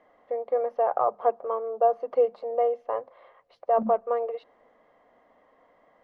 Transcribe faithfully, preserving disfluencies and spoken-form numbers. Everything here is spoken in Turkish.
Çünkü mesela apartmanda site içindeysen işte apartman giriş